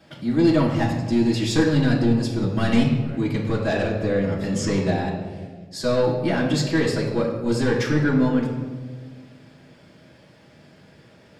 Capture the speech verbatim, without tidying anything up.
You really don't have to do this. You're certainly not doing this for the money. We can put that out there and, and say that. So yeah, I'm just curious, like what, was there a trigger moment?